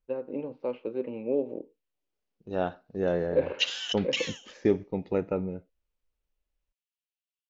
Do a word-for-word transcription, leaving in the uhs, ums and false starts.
exato, e não sabes fazer um ovo. Já, já, já, já. Com- Percebo completamente.